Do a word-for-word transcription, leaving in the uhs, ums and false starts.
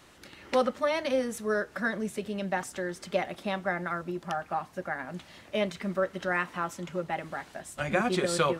Well, the plan is we're currently seeking investors to get a campground and R V park off the ground and to convert the Giraffe House into a bed and breakfast. I got you. So